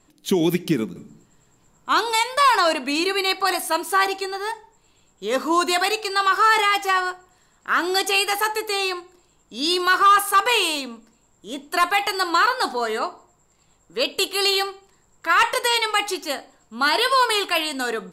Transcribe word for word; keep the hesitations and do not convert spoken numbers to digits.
ചോദിക്കരുത്. അങ്ങ് എന്താണ് ഒരു ഭീരുവിനെ പോലെ സംസാരിക്കുന്നത്? യഹൂദ്യ ഭരിക്കുന്ന മഹാരാജാവ് അങ്ങ് ചെയ്ത സത്യത്തെയും ഈ മഹാസഭയെയും ഇത്ര പെട്ടെന്ന് മറന്നുപോയോ? വെട്ടിക്കിളിയും കാട്ടുതേനും ഭക്ഷിച്ച് മരുഭൂമിയിൽ കഴിയുന്ന ഒരു